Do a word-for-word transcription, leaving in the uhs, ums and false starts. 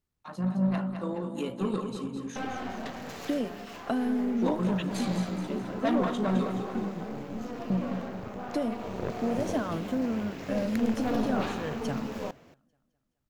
好像他们俩都也都有一些因素。对，嗯，我不是很清楚这个，但是我知道有一个。嗯，对，我在想就是，呃，因为今天这样是讲